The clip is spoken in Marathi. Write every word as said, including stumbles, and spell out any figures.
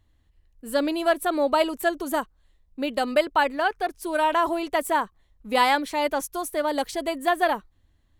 जमिनीवरचा मोबाईल उचल तुझा. मी डंबेल पाडलं तर चुराडा होईल त्याचा. व्यायामशाळेत असतोस तेव्हा लक्ष देत जा जरा.